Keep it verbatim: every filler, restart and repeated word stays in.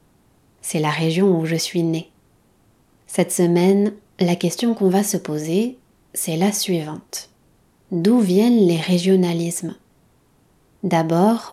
C'est la région où je suis née. Cette semaine, la question qu'on va se poser, c'est la suivante. D'où viennent les régionalismes ? D'abord,